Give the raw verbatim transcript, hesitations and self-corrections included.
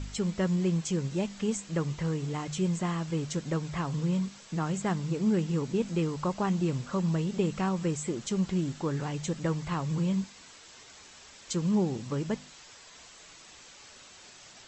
Trung tâm linh trưởng Yekis đồng thời là chuyên gia về chuột đồng thảo nguyên, nói rằng những người hiểu biết đều có quan điểm không mấy đề cao về sự trung thủy của loài chuột đồng thảo nguyên. Chúng ngủ với bất